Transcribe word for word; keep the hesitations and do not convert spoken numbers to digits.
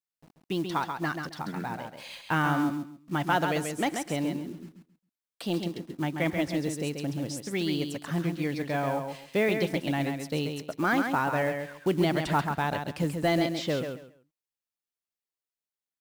being taught not to talk about it. Um, my father was Mexican, came to my grandparents moved to the States when he was three. It's like one hundred years ago, very different United States. But my father would never talk about it because then it showed